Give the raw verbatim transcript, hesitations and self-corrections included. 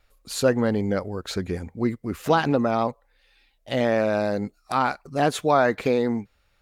segmenting networks again. We we flattened them out, and I, that's why I came